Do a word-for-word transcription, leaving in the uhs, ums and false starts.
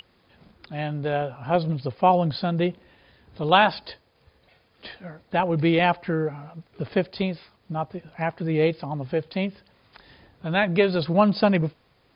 and uh, husbands the following Sunday. The last, that would be after the fifteenth, not the, after the eighth, on the fifteenth. And that gives us one Sunday